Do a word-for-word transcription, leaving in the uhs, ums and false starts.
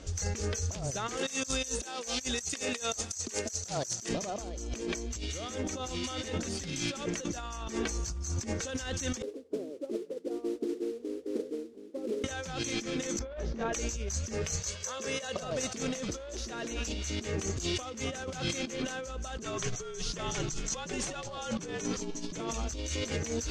Soundly ways I will really tell you. Run for money to shoot up the door. Tonight in me. We are rocking universally. And we are dub it universally. For we are rocking in a rubber dub version. What is your one bedroom start?